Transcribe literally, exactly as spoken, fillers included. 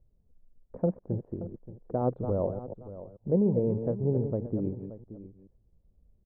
constancy, God's will. Many names have meanings like these.